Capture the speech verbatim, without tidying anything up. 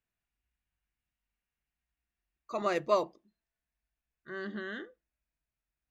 Como de pop. Uh-huh.